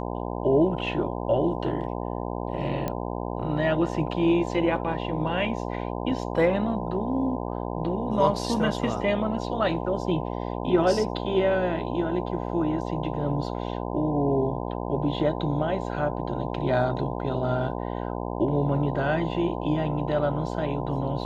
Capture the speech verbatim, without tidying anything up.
out, outer, é algo assim que seria a parte mais externa do, do nosso, nosso sistema, né, solar. Então, assim, e olha que é, e olha que foi, assim, digamos, o objeto mais rápido, né, criado pela humanidade, e ainda ela não saiu do nosso